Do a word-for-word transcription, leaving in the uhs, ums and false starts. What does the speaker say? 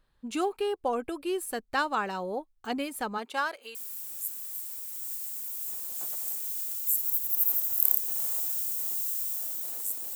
જો કે, પોર્ટુગીઝ સત્તાવાળાઓ અને સમાચાર